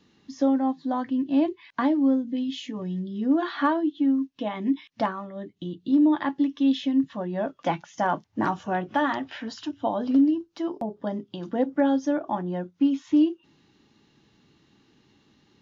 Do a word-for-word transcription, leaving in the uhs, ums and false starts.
episode of Logging In, I will be showing you how you can download a emo application for your desktop. Now for that, first of all, you need to open a web browser on your P C.